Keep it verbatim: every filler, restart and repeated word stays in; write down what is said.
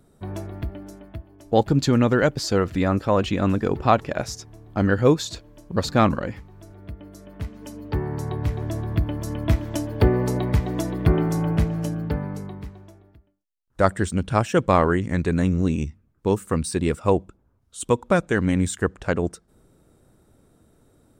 Welcome to another episode of the Oncology on the Go podcast. I'm your host, Russ Conroy. Doctors Natasha Bari and Daneng Lee, both from City of Hope, spoke about their manuscript titled